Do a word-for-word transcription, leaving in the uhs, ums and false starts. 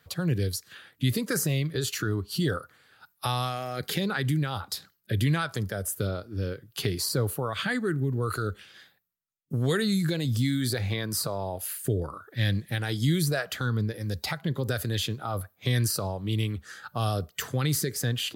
alternatives. Do you think the same is true here? Uh, Ken, I do not. I do not think that's the, the case. So for a hybrid woodworker, what are you going to use a handsaw for? And and I use that term in the in the technical definition of handsaw, meaning a twenty-six inch